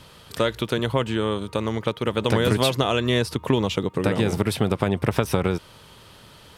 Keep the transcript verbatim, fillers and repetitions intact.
Tak, tutaj nie chodzi o ta nomenklatura, wiadomo, tak, jest wróć... ważna, ale nie jest to clue naszego programu. Tak jest, wróćmy do pani profesor.